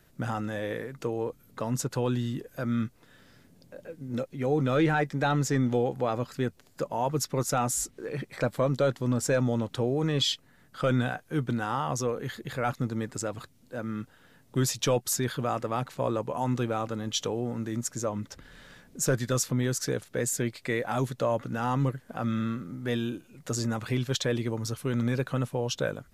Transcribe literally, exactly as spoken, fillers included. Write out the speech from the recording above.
Wir haben äh, hier ganz eine tolle ähm, ja, Neuheit in dem Sinn, wo, wo einfach wird der Arbeitsprozess, ich glaube vor allem dort, wo er sehr monoton ist, können übernehmen. Also ich, ich rechne damit, dass einfach ähm, gewisse Jobs sicher werden wegfallen, aber andere werden entstehen und insgesamt sollte das von mir aus gesehen Verbesserung geben, auch für die Arbeitnehmer, ähm, weil das sind einfach Hilfestellungen, die man sich früher noch nicht vorstellen konnte.